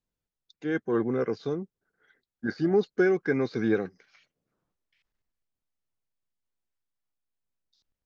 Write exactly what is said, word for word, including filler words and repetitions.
Que por alguna razón hicimos, pero que no se dieron.